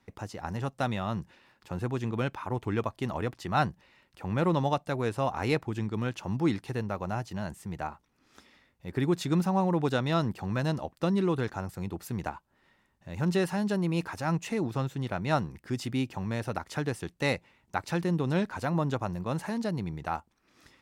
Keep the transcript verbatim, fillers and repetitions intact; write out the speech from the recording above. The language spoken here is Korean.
가입하지 않으셨다면 전세보증금을 바로 돌려받긴 어렵지만 경매로 넘어갔다고 해서 아예 보증금을 전부 잃게 된다거나 하지는 않습니다. 그리고 지금 상황으로 보자면 경매는 없던 일로 될 가능성이 높습니다. 현재 사연자님이 가장 최우선순위라면 그 집이 경매에서 낙찰됐을 때 낙찰된 돈을 가장 먼저 받는 건 사연자님입니다.